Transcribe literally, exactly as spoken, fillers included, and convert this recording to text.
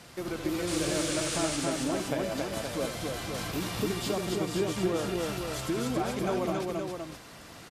Able to be able to have enough time to make one pass. He's put himself in a position where, Stu, I can know what I'm